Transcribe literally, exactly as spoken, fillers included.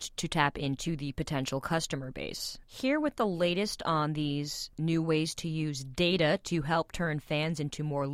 to tap into the potential customer base. Here with the latest on these new ways to use data to help turn fans into more